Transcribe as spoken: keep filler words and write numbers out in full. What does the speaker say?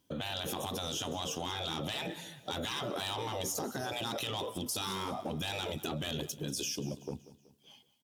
לפחות איזה שבוע, שבועיים לאבד. אגב, היום המשחק היה נראה כאילו הקבוצה עודנה מתאבלת באיזשהו מקום.